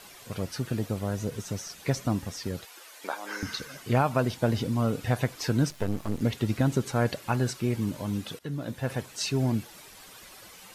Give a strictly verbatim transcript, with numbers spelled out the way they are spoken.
oder zufälligerweise ist das gestern passiert. Und ja, weil ich, weil ich immer Perfektionist bin und möchte die ganze Zeit alles geben und immer in Perfektion.